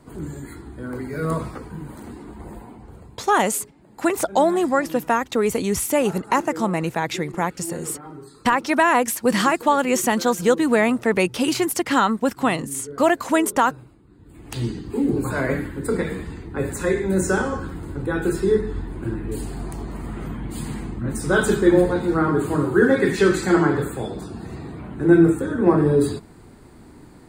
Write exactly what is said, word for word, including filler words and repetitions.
There we go. Plus, Quince only works with factories that use safe and ethical manufacturing practices. Pack your bags with high-quality essentials you'll be wearing for vacations to come with Quince. Go to quince dot com. Ooh, sorry. It's okay. I tighten this out. I've got this here. And I just... Right, so that's if they won't let you round the corner. Rear naked choke's kind of my default. And then the third one is